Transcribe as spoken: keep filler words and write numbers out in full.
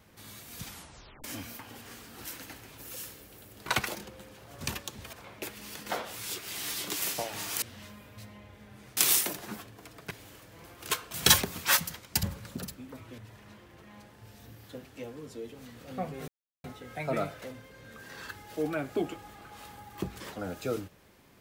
Kéo ở dưới trong không anh về ôm này tụt, con này là trơn.